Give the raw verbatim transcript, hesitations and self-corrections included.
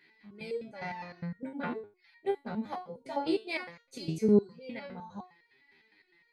nêm và nước mắm. Nước mắm họ cũng cho ít nha, chỉ trừ khi nào mà họ